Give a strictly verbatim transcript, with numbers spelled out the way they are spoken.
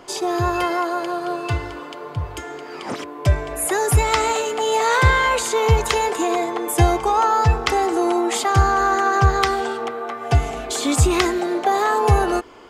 走在你儿时天天走过的路上，时间把我们